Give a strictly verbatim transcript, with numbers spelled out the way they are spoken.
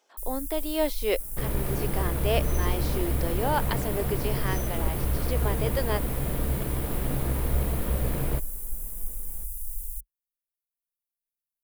オンタリオ州カナダ時間で毎週土曜朝ろくじはんからしちじまでとなって